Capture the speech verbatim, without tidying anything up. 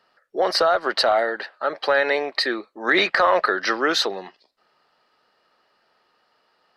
Once I've retired, I'm planning to reconquer Jerusalem.